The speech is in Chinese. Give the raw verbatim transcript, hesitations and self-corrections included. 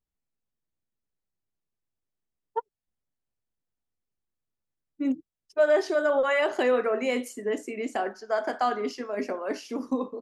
你说的说的，我也很有种猎奇的心理，想知道它到底是本什么书。